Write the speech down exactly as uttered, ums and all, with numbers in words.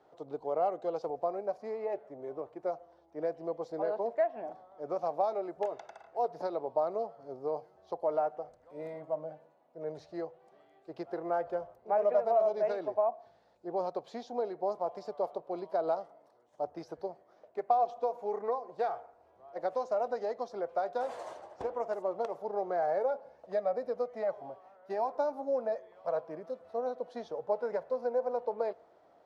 Το ντεκοράρω κιόλας από πάνω είναι αυτή η έτοιμη. Εδώ, κοίτα την έτοιμη όπως την έχω. Εδώ θα βάλω λοιπόν ό,τι θέλω από πάνω. Εδώ σοκολάτα, είπαμε, την ενισχύω και κυτρινάκια. Λοιπόν, ο καθένας ό,τι θέλει. Λοιπόν, θα το ψήσουμε λοιπόν, πατήστε το αυτό πολύ καλά. Πατήστε το. Και πάω στο φούρνο για εκατόν σαράντα για είκοσι λεπτάκια σε προθερμασμένο φούρνο με αέρα για να δείτε εδώ τι έχουμε. Και όταν βγουνε, παρατηρείτε, τώρα θα το ψήσω. Οπότε γι' αυτό δεν έβαλα το μέλι.